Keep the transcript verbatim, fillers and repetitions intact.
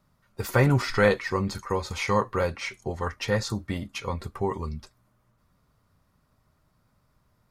The final stretch runs across a short bridge over Chesil Beach onto Portland.